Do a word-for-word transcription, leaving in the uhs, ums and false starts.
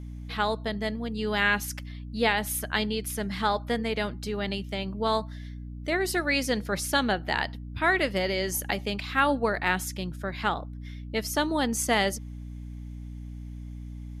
help. And then when you ask, yes, I need some help, then they don't do anything. Well, there's a reason for some of that. Part of it is, I think, how we're asking for help. If someone says,